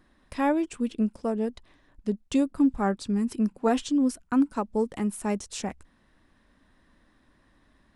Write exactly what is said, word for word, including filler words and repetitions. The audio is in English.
Carriage, which included the two compartments in question, was uncoupled and side-tracked.